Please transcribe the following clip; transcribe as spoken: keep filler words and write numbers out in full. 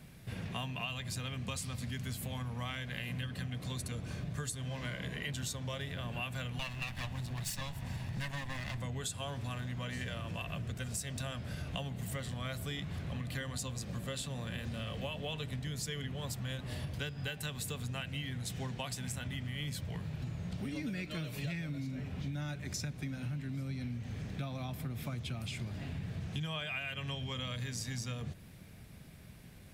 Um, I, like I said, I've been blessed enough to get this far in a ride. I ain't never come too close to personally want to injure somebody. Um, I've had a lot of knockout wins myself. Never have I, have I wished harm upon anybody. Um, I, but then at the same time, I'm a professional athlete. I'm going to carry myself as a professional. And uh, Wilder can do and say what he wants, man. That that type of stuff is not needed in the sport of boxing. It's not needed in any sport. What do you make of him not accepting that one hundred million dollars offer to fight Joshua? You know, I, I don't know what uh, his his. Uh,